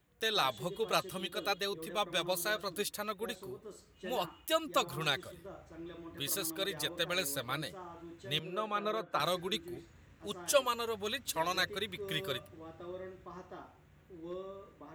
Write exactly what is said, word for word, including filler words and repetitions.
ତେ ଲାଭକୁ ପ୍ରାଥମିକତା ଦେଉଥିବା ବ୍ୟବସାୟ ପ୍ରତିଷ୍ଠାନଗୁଡ଼ିକୁ ମୁଁ ଅତ୍ୟନ୍ତ ଘୃଣା କରେ, ବିଶେଷ କରି ଯେତେବେଳେ ସେମାନେ ନିମ୍ନମାନର ତାରଗୁଡ଼ିକୁ ଉଚ୍ଚମାନର ବୋଲି ଛଳନା କରି ବିକ୍ରି କରି